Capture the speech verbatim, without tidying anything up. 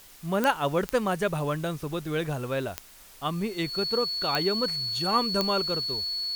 मला आवडतं माझ्या भावंडांसोबत वेळ घालवायला. आम्ही एकत्र कायमच जाम धमाल करतो.